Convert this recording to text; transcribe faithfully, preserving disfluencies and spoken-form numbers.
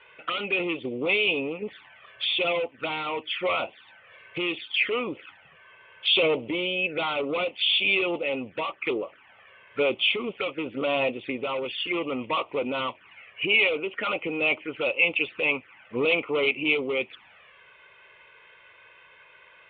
Under his wings shalt thou trust. His truth shall be thy what? Shield and buckler. The truth of his majesty, thou shield and buckler. Now, here, this kind of connects. It's an interesting link right here with